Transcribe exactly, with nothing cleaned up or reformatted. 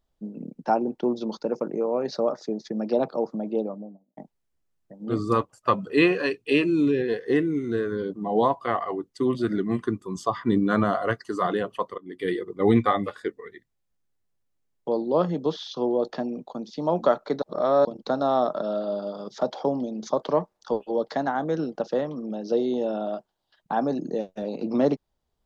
نتعلم تولز مختلفه الاي اي، سواء في في مجالك او في مجالي عموما يعني. فاهمني؟ بالظبط. طب ايه ايه ال- ايه المواقع او التولز اللي ممكن تنصحني ان انا اركز عليها الفترة اللي جاية لو انت عندك خبرة ايه؟ والله بص، هو كان كنت في موقع كده بقى، كنت انا آه، فاتحه من فتره. هو كان عامل، انت فاهم، زي آه، عامل آه، اجمالي